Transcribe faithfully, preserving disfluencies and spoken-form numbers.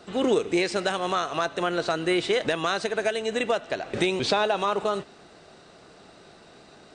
ගුරුවරු. ඒ සඳහා මම අමාත්‍ය මණ්ඩල සංදේශය දැන් මාසයකට කලින් ඉදිරිපත් කළා. ඉතින් විශාල අමාරුකම්